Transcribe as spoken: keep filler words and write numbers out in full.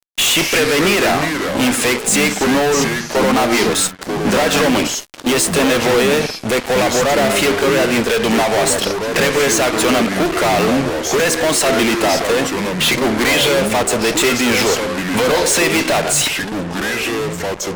și prevenirea infecției cu noul coronavirus. Dragi români, este nevoie de colaborarea fiecăruia dintre dumneavoastră. Trebuie să acționăm cu calm, cu responsabilitate și cu grijă față de cei din jur. Vă rog să evitați